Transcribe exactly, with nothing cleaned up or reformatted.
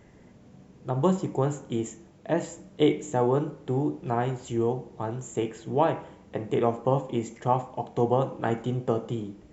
number sequence is S eight seven two nine zero one six Y and date of birth is twelve October nineteen thirty